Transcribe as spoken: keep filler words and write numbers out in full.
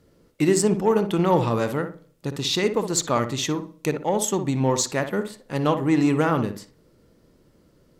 It is important to know, however, that the shape of the scar tissue can also be more scattered and not really rounded.